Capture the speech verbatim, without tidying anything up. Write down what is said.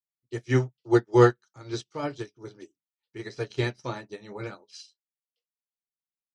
if you would work on this project with me, because I can't find anyone else.